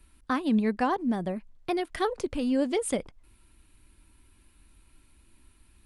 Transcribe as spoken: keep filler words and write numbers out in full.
I am your godmother and have come to pay you a visit.